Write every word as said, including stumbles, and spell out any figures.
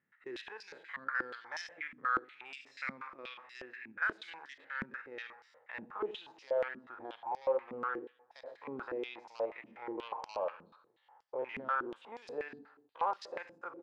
His business partner, Matthew Burke, needs some of his investment returned to him and pushes Jared to have more lurid exposés like a Chamber of Horrors. When Jared refuses, Buck sets the